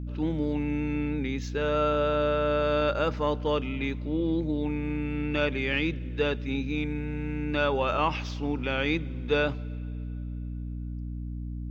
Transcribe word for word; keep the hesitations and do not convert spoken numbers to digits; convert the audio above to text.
النساء فطلقوهن لعدتهن وأحصوا العدة